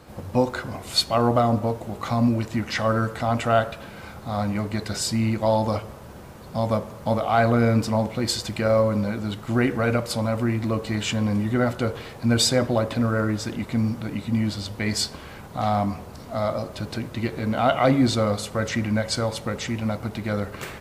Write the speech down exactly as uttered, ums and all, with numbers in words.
A book, a spiral-bound book, will come with your charter contract. Uh, you'll get to see all the, all the, all the islands and all the places to go, and there's great write-ups on every location. And you're going to have to, and there's sample itineraries that you can that you can use as a base um, uh, to, to, to get. And I, I use a spreadsheet, an Excel spreadsheet, and I put together